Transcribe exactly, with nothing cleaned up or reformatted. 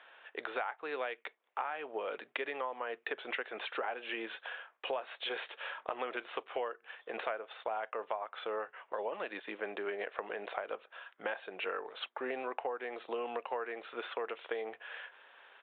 exactly like I would, getting all my tips and tricks and strategies, plus just unlimited support inside of Slack or Voxer, or one lady's even doing it from inside of Messenger with screen recordings, Loom recordings, this sort of thing.